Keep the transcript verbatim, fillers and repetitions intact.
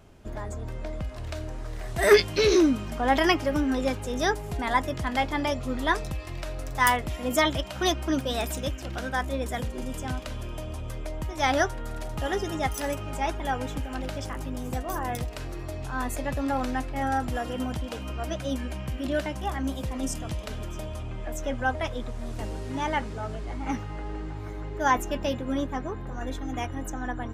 গলাটা না কিরকম হয়ে যাচ্ছে, এই যে মেলাতে ঠান্ডায় ঠান্ডায় ঘুরলাম, তার রেজাল্ট এক্ষুনি এক্ষুনি পেয়ে যাচ্ছি। দেখছো কত তাড়াতাড়ি রেজাল্ট পেয়ে দিচ্ছে আমার। তো যাই হোক, চলো যদি যাত্রা দেখতে যাই তাহলে অবশ্যই তোমাদেরকে সাথে নিয়ে যাব, আর সেটা তোমরা অন্য একটা ব্লগের মধ্যেই দেখতে পাবে। এই ভিডিওটাকে আমি এখানেই স্টপ করে দিচ্ছি। আজকের ব্লগটা এইটুকুনি থাকুক, মেলার ব্লগ এটা। হ্যাঁ, তো আজকেরটা এইটুকুনি থাকুক। তোমাদের সঙ্গে দেখা হচ্ছে আমার আবার